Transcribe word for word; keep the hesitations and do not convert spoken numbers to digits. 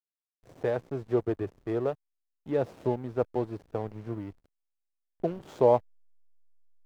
cessas de obedecê-la e assumes a posição de juiz. Um só